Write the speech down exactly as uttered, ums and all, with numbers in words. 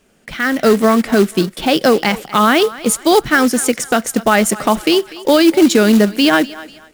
Can over on Ko-fi, K O F I. It's four pounds or six bucks to buy us a coffee, or you can join the V I P